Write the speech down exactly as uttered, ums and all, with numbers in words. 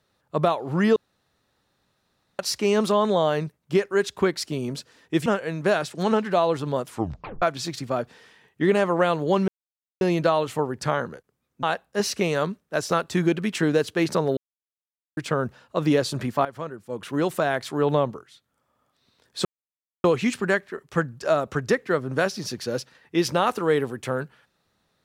about real scams online, get-rich-quick schemes. If you invest one hundred dollars a month from five to sixty-five, you're going to have around one million dollars for retirement. Not a scam. That's not too good to be true. That's based on the return of the S and P five hundred, folks. Real facts, real numbers. So, so a huge predictor, pred, uh, predictor of investing success is not the rate of return